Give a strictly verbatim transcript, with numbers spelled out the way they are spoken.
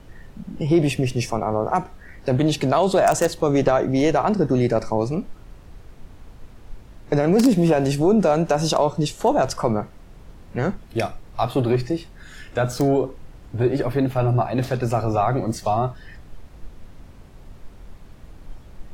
hebe ich mich nicht von anderen ab. Dann bin ich genauso ersetzbar wie, da, wie jeder andere Dulli da draußen. Und dann muss ich mich ja nicht wundern, dass ich auch nicht vorwärts komme. Ne? Ja, absolut richtig. Dazu will ich auf jeden Fall nochmal eine fette Sache sagen, und zwar,